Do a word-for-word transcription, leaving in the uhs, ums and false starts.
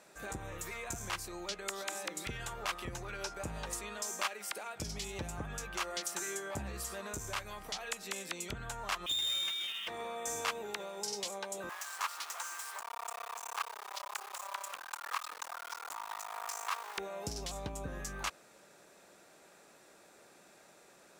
V, I mix it with the rag. Me, I'm walking with a bag. See nobody stopping me. Yeah, I'ma get right to the right. Spend a bag on Prada jeans, and you know I'm a oh, oh, oh. Oh, oh.